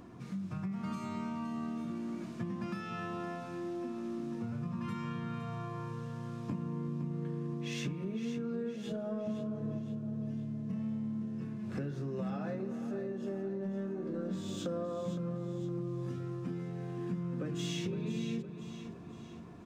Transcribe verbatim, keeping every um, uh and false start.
She lives on, 'cause life is an endless song, but she